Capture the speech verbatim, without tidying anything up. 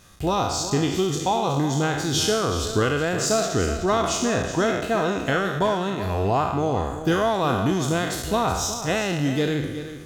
Plus, it includes all of Newsmax's shows, Greta Van Susteren, Rob Schmidt, Greg Kelly, Eric Bolling, and a lot more. They're all on Newsmax Plus, and you get a